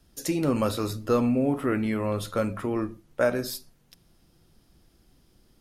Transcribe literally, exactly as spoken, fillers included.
In the intestinal muscles, the motor neurons control peristalsis.